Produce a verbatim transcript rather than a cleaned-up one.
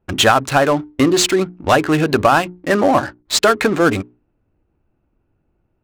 job title, industry, likelihood to buy, and more. Start converting.